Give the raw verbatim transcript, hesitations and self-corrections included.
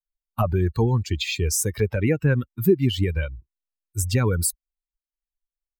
Aby połączyć się z sekretariatem, wybierz jeden. Z działem